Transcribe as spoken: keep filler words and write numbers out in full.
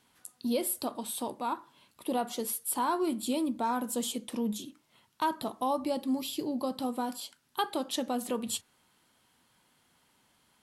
Jest to osoba, która przez cały dzień bardzo się trudzi. A to obiad musi ugotować, a to trzeba zrobić.